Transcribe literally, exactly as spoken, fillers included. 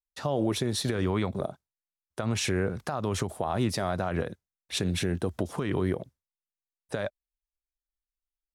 悄无声息地游泳了。当时大多数华裔加拿大人甚至都不会游泳。在